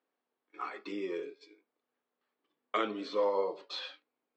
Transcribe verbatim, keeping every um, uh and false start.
and ideas and unresolved